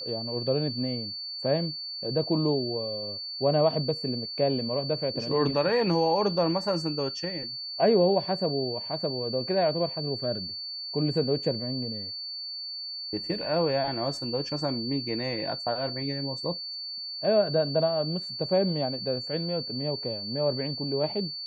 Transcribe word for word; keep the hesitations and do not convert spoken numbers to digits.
يعني اوردرين اتنين، فاهم؟ ده كله آه، وانا واحد بس اللي متكلم، اروح دافع مش تمانين جنيه. اوردرين، هو اوردر مثلا سندوتشين. ايوه، هو حسبه حسبه ده كده يعتبر حسبه فردي، كل سندوتش اربعين جنيه. كتير قوي يعني، اه سندوتش مثلا ب مية جنيه ادفع عليه اربعين جنيه مواصلات. ايوه، ده ده انا مش انت فاهم يعني، ده دافعين مية مية وكام، مية واربعين كل واحد.